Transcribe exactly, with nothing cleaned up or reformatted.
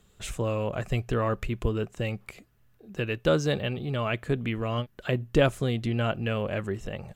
flow. I think there are people that think that it doesn't, and you know, I could be wrong. I definitely do not know everything.